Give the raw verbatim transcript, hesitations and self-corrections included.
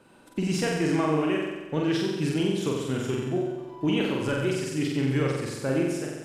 В пятьдесят без малого лет он решил изменить собственную судьбу, уехал за двести с лишним верст из столицы,